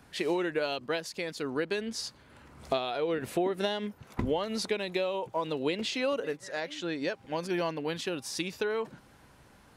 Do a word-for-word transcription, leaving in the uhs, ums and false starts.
She ordered uh, breast cancer ribbons. Uh, I ordered four of them. One's gonna go on the windshield, and it's actually, yep, one's gonna go on the windshield. It's see-through.